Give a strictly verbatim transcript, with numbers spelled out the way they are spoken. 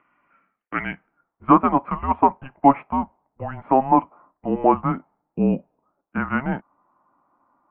Hani zaten hatırlıyorsan ilk başta bu insanlar normalde o evreni